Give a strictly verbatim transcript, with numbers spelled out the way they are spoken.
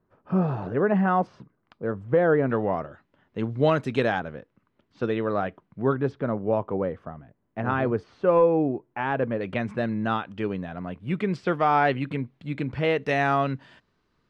They were in a house. They were very underwater. They wanted to get out of it. So they were like, we're just going to walk away from it. And mm-hmm. I was so adamant against them not doing that. I'm like, you can survive. You can you can pay it down.